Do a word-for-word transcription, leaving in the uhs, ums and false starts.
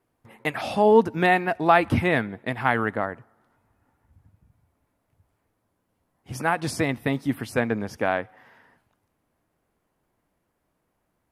and hold men like him in high regard. He's not just saying, thank you for sending this guy.